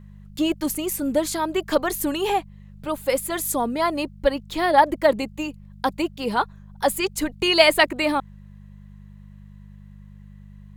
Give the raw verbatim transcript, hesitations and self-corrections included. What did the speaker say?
ਕੀ ਤੁਸੀਂ ਸੁੰਦਰਸ਼ਾਮ ਦੀ ਖ਼ਬਰ ਸੁਣੀ ਹੈ? ਪ੍ਰੋਫੈਸਰ ਸੌਮਿਆ ਨੇ ਪ੍ਰੀਖਿਆ ਰੱਦ ਕਰ ਦਿੱਤੀ ਅਤੇ ਕਿਹਾ ਅਸੀਂ ਛੁੱਟੀ ਲੈ ਸਕਦੇ ਹਾਂ!